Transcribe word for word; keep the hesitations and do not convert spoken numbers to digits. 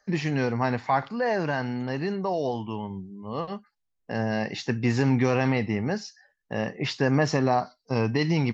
düşünüyorum. Hani farklı evrenlerin de olduğunu, e, işte bizim göremediğimiz, e, işte mesela e, dediğin gibi